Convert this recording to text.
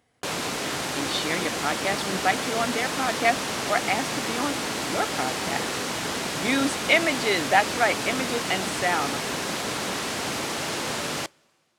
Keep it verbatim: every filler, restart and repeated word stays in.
And share your podcast or invite you on their podcast or ask to be on your podcast. Use images. That's right, images and sound.